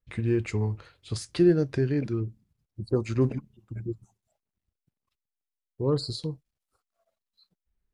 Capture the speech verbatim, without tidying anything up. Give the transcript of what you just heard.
particulier, tu vois. Genre, quel est l'intérêt de, de faire du lobbying? Ouais, c'est ça.